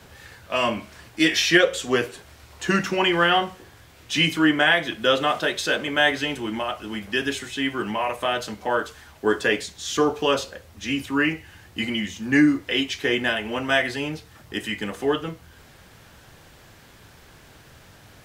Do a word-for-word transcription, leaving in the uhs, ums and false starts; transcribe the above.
Um, it ships with two twenty round G three mags. It does not take S E T M I magazines. We, we did this receiver and modified some parts where it takes surplus G three. You can use new H K ninety-one magazines if you can afford them.